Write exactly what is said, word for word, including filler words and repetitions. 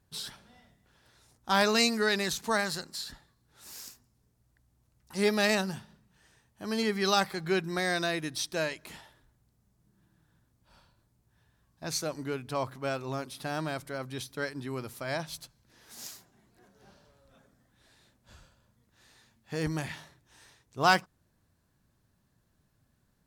I linger in His presence. Amen. How many of you like a good marinated steak? That's something good to talk about at lunchtime after I've just threatened you with a fast. Amen. Like